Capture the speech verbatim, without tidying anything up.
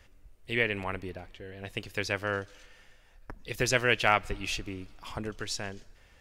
maybe I didn't want to be a doctor. And I think if there's ever, if there's ever a job that you should be one hundred percent